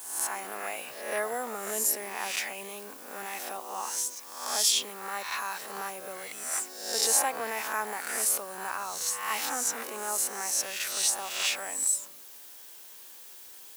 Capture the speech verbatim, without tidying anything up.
in a way. There were moments during our training when I felt lost, questioning my path and my abilities. But just like when I found that crystal in the Alps, I found something else in my search for self-assurance.